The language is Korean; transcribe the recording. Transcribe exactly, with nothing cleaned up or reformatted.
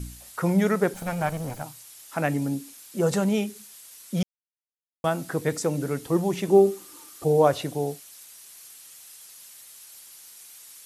긍휼을 베푸는 날입니다. 하나님은 여전히 이만 그 백성들을 돌보시고 보호하시고